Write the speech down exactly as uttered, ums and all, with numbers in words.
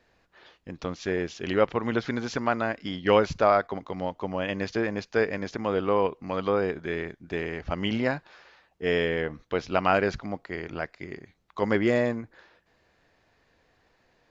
Entonces, él iba por mí los fines de semana y yo estaba como, como, como en este, en este, en este modelo, modelo de, de- de familia, eh, pues la madre es como que la que come bien.